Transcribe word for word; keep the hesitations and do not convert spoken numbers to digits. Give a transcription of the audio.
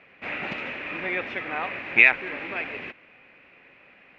You think he'll chicken out? Yeah.